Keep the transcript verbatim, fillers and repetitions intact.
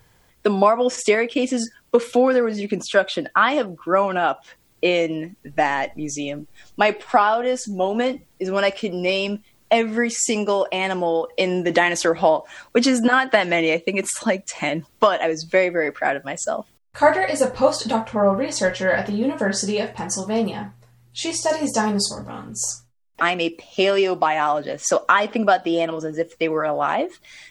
the marble staircases before there was reconstruction. I have grown up in that museum. My proudest moment is when I could name every single animal in the dinosaur hall, which is not that many. I think it's like ten, but I was very, very proud of myself. Carter is a postdoctoral researcher at the University of Pennsylvania. She studies dinosaur bones. I'm a paleobiologist, so I think about the animals as if they were alive.